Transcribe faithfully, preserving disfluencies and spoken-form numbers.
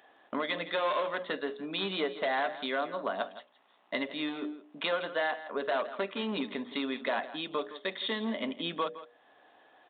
And we're going to go over to this Media tab here on the left. And if you go to that without clicking, you can see we've got eBooks Fiction and eBooks